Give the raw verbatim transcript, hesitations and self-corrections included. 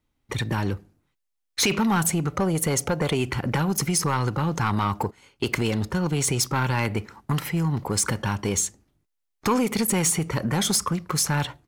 daļu. Šī pamācība palīdzēs padarīt daudz vizuāli baudāmāku ikvienu televīzijas pārraidi un filmu, ko skatāties. Tūlīt redzēsit dažus klipus ar